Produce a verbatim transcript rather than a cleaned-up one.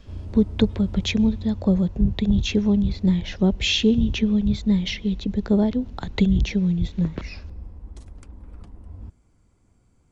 Будь тупой, почему ты такой вот, ну ты ничего не знаешь, вообще ничего не знаешь, я тебе говорю, а ты ничего не знаешь.